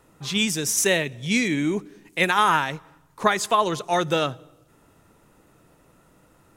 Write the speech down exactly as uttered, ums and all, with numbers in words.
Jesus said, you and I, Christ's followers, are the